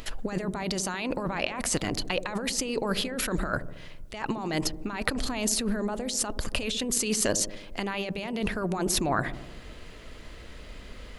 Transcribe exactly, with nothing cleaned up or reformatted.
Whether by design or by accident, I ever see or hear from her, that moment, my compliance to her mother's supplication ceases, and I abandon her once more.